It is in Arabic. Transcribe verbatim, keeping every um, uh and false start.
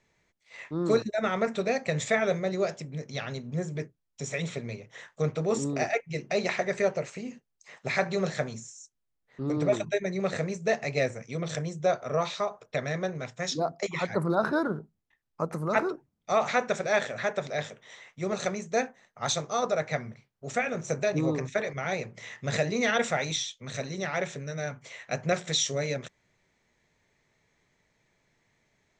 كل اللي امم. انا عملته ده كان فعلا مالي وقتي بن... يعني بنسبه تسعين في المية. كنت بص امم. ااجل اي حاجه فيها ترفيه لحد يوم الخميس. كنت باخد امم. دايما يوم الخميس ده اجازه، يوم الخميس ده راحه تماما، ما فيهاش لا، اي حتى في حاجه. الاخر، حتى في حتى الاخر. اه حتى في الاخر حتى في الاخر يوم الخميس ده عشان اقدر اكمل. وفعلا صدقني هو كان امم. فارق معايا، مخليني عارف اعيش، مخليني عارف ان انا اتنفس شويه.